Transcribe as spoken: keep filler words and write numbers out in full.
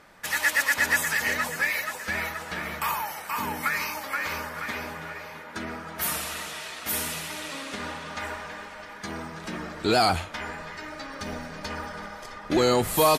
Lie. We don't fuck